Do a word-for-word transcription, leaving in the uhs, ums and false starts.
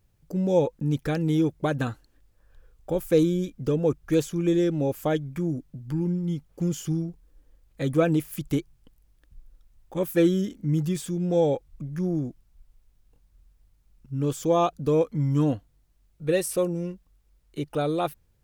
Kumɔ nikan ni okpadã kɔfɛi dɔ mɔ tchɔe su lele mɔ fa dzu blu ni ku su edzua ni fite kɔfɛi midi su mɔ dzu nɔsua dɔ nyɔ blɛ sɔnu eklala